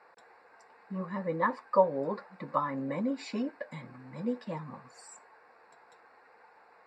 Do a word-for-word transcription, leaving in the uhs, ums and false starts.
You have enough gold to buy many sheep and many camels.